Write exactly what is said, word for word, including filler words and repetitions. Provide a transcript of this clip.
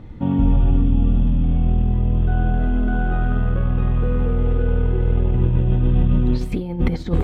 Siente su